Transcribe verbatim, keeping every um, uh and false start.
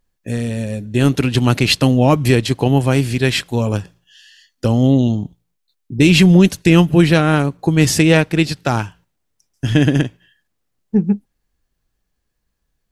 é, dentro de uma questão óbvia de como vai vir a escola. Então, desde muito tempo já comecei a acreditar.